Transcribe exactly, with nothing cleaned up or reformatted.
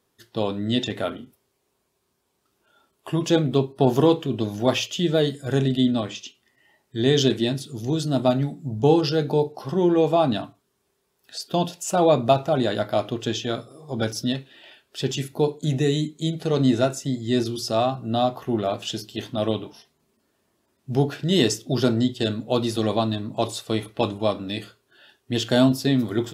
to nieciekawi. Kluczem do powrotu do właściwej religijności leży więc w uznawaniu Bożego królowania. Stąd cała batalia, jaka toczy się obecnie przeciwko idei intronizacji Jezusa na króla wszystkich narodów. Bóg nie jest urzędnikiem odizolowanym od swoich podwładnych, mieszkającym w luksusowym